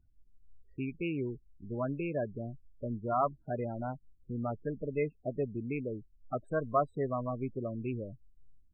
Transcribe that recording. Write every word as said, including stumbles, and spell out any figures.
C T U ਗੁਆਂਢੀ ਰਾਜਾਂ ਪੰਜਾਬ, ਹਰਿਆਣਾ, ਹਿਮਾਚਲ ਪ੍ਰਦੇਸ਼ ਅਤੇ ਦਿੱਲੀ ਲਈ ਅਕਸਰ ਬੱਸ ਸੇਵਾਵਾਂ ਵੀ ਚਲਾਉਂਦੀ ਹੈ।